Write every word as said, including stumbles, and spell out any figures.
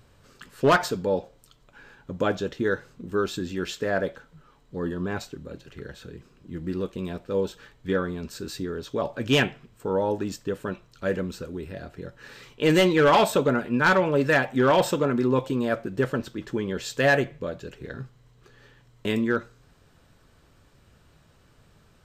flexible budget here versus your static or your master budget here. So you'll be looking at those variances here as well. Again, for all these different items that we have here. And then you're also going to, not only that, you're also going to be looking at the difference between your static budget here and your